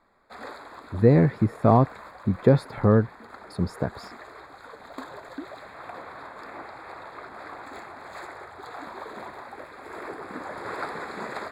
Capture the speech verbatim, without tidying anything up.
There he thought he just heard some steps.